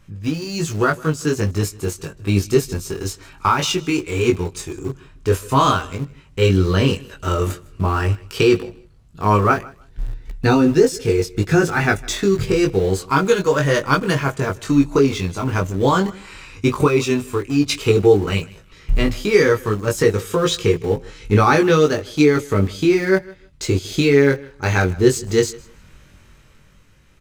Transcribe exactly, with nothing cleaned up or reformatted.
these references and dis distance, these distances, I should be able to define a length of my cable. All right. Now in this case, because I have two cables, I'm going to go ahead, I'm going to have to have two equations. I'm going to have one equation for each cable length. And here, for let's say the first cable, you know, I know that here from here to here, I have this distance.